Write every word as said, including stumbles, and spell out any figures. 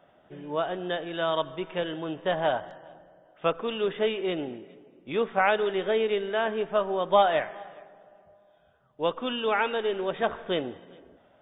وأن إلى ربك المنتهى، فكل شيء يفعل لغير الله فهو ضائع، وكل عمل وشخص